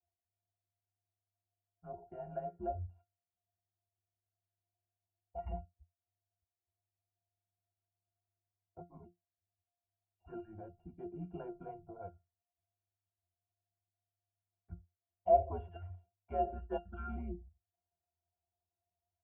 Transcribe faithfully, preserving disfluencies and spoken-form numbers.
Okay, like like. चलेगा, ठीक है, एक लाइफलाइन तो है। एक क्वेश्चन कैसे जनरली